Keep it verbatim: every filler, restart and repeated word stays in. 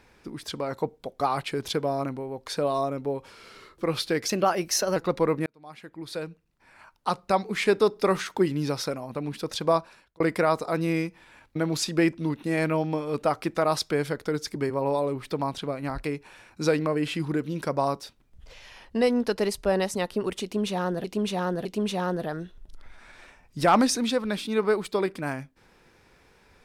Už třeba jako Pokáče třeba, nebo Voxela, nebo prostě Xindla X a takhle podobně, Tomáše Kluse. A tam už je to trošku jiný zase, no. Tam už to třeba kolikrát ani nemusí být nutně jenom ta kytara zpěv, jak to vždycky bývalo, ale už to má třeba nějaký zajímavější hudební kabát. Není to tedy spojené s nějakým určitým žánrem, tím žánrem, tím žánrem? Já myslím, že v dnešní době už tolik ne.